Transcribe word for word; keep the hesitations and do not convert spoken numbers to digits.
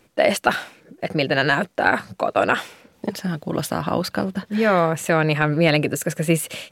vaatteista, että miltä ne näyttää kotona. Sehän kuulostaa hauskalta. Joo, se on ihan mielenkiintoista, koska siis